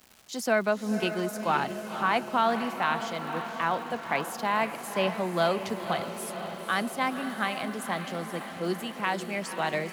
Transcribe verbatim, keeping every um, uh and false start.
Sorbo from Giggly Squad. High quality fashion without the price tag. Say hello to Quince. I'm snagging high-end essentials like cozy cashmere sweaters,